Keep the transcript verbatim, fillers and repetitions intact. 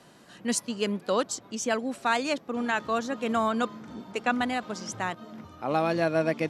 no estiguem tots, i si algú falla és per una cosa que no, no de cap manera pot estar. A la ballada d'aquest